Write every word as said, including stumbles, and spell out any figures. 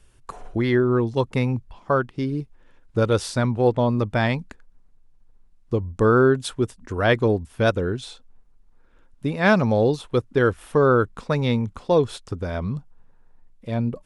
queer-looking party that assembled on the bank, the birds with draggled feathers, the animals with their fur clinging close to them, and